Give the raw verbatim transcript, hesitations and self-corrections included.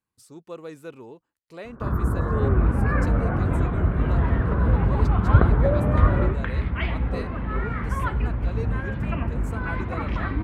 ಸೂಪರ್ವೈಸರ್ರು client ಆಫೀಸಲ್ಲಿ ಸ್ವಚ್ಛತೆ ಕೆಲ್ಸಗಳ್ನ ಮಾಡಕ್ಬಿಟ್ಟು ಎಷ್ಟ್ ಚೆನ್ನಾಗ್ ವ್ಯವಸ್ಥೆ ಮಾಡಿದಾರೆ ಮತ್ತೆ ಒಂದ್ ಸಣ್ಣ ಕಲೆನೂ ಇಲ್ದಿರೋ ಕೆಲ್ಸ ಮಾಡಿದಾರಲ್ಲ,